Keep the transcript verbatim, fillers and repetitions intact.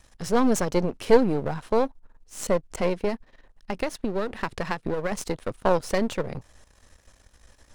"As long as I didn't kill you, Raffle," said Tavia, "I guess we won't have to have you arrested for false entering."